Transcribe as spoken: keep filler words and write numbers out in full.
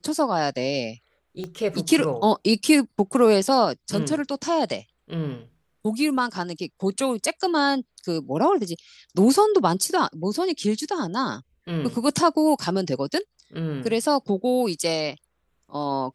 맞춰서 가야 돼. 이케부쿠로. 어, 이케부쿠로에서 전철을 음. 또 타야 돼. 음. 거기만 가는 게, 그쪽 쬐끄만, 그, 뭐라고 해야 되지? 노선도 많지도, 않, 노선이 길지도 않아. 음. 그거 타고 가면 되거든? 음. 그래서 그거 이제, 어,